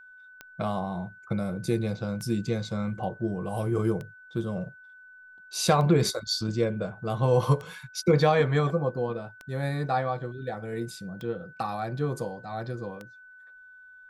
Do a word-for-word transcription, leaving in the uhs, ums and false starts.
啊、可能健健身，自己健身、跑步，然后游泳这种相对省时间的，然后社交也没有这么多的，因为打羽毛球不是两个人一起嘛，就是打完就走，打完就走，